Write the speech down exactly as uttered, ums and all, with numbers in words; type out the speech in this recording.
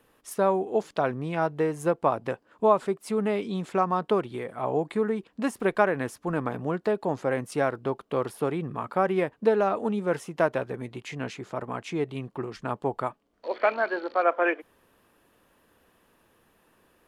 sau oftalmia de zăpadă, o afecțiune inflamatorie a ochiului, despre care ne spune mai multe conferențiar doctor Sorin Macarie de la Universitatea de Medicină și Farmacie din Cluj-Napoca. Oftalmia de zăpadă apare